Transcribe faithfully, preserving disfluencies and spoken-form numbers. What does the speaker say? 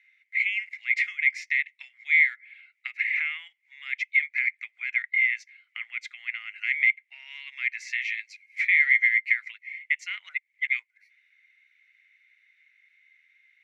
painfully to an extent aware of how much impact the weather is on what's going on, and I make all of my decisions very, very carefully. It's not like, you know,